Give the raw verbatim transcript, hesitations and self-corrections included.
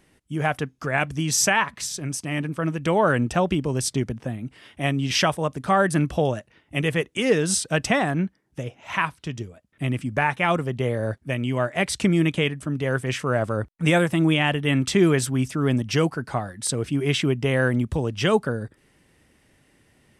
you have to grab these sacks and stand in front of the door and tell people this stupid thing. And you shuffle up the cards and pull it. And if it is a ten, they have to do it. And if you back out of a dare, then you are excommunicated from Darefish forever. The other thing we added in, too, is we threw in the Joker card. So if you issue a dare and you pull a Joker,